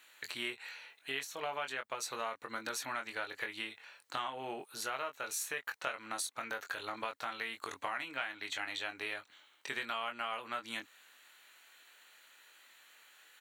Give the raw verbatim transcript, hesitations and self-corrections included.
रखिए। इस तो इलावा जे आपां सरदार परमिंदर सिंह होणां दी गल करिए तां ओह ज़्यादातर सिख धर्म नाल संबंधित गल्लां बातां लई गुरबाणी गायन लई जाणे जांदे आ ते इहदे नाल नाल उन्हां दीयां